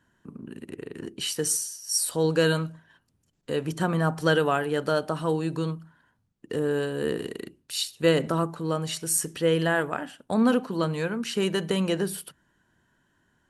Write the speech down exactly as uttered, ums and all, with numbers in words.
E, işte Solgar'ın e, vitamin hapları var ya da daha uygun e, ş- ve daha kullanışlı spreyler var. Onları kullanıyorum. Şeyde dengede tutup